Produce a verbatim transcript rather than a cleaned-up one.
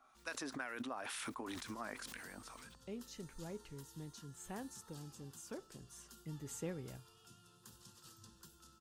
That is married life, according to my experience of it. Ancient writers mention sandstorms and serpents in this area.